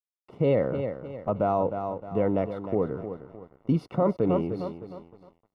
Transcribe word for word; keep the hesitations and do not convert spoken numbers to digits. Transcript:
care about their next quarter. These companies